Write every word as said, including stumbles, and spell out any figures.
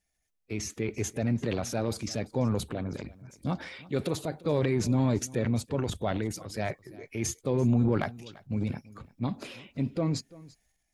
Este, están entrelazados quizá con los planes de alguien más, ¿no? Y otros factores, ¿no? Externos por los cuales, o sea, es todo muy volátil, muy dinámico, ¿no? Entonces,